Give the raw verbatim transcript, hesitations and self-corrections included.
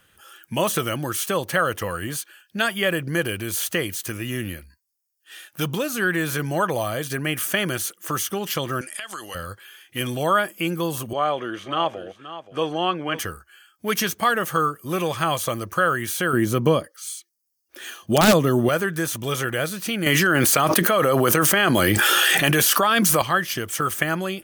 Most of them were still territories, not yet admitted as states to the Union. The blizzard is immortalized and made famous for schoolchildren everywhere in Laura Ingalls Wilder's novel, The Long Winter, which is part of her Little House on the Prairie series of books. Wilder weathered this blizzard as a teenager in South Dakota with her family and describes the hardships her family